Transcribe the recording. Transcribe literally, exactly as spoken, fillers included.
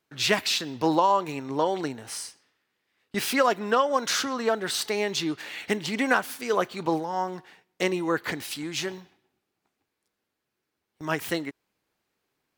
rejection, belonging, loneliness. You feel like no one truly understands you, and you do not feel like you belong anywhere. Confusion. You might think